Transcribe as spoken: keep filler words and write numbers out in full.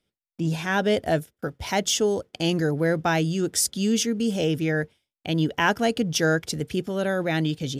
the habit of perpetual anger, whereby you excuse your behavior and you act like a jerk to the people that are around you because you